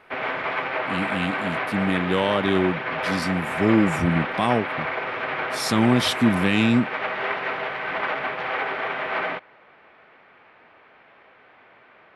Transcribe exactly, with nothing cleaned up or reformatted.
e, e, e que melhor eu desenvolvo no palco são as que vêm